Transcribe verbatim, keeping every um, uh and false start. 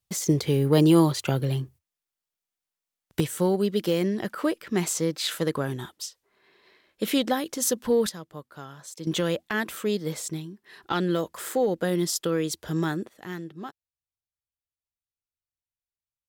listen to when you're struggling. Before we begin, a quick message for the grown-ups. If you'd like to support our podcast, enjoy ad-free listening, unlock four bonus stories per month, and much